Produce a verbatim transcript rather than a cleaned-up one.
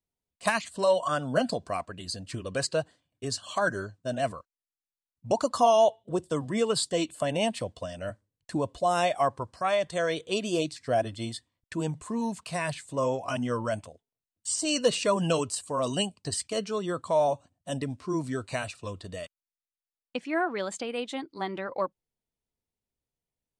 Cash flow on rental properties in Chula Vista is harder than ever. Book a call with the Real Estate Financial Planner to apply our proprietary eighty-eight strategies to improve cash flow on your rental. See the show notes for a link to schedule your call and improve your cash flow today. If you're a real estate agent, lender, or